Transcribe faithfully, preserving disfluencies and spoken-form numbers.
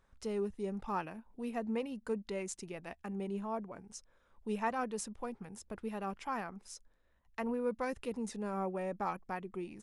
day with the Impala, we had many good days together and many hard ones. We had our disappointments, but we had our triumphs, and we were both getting to know our way about by degrees.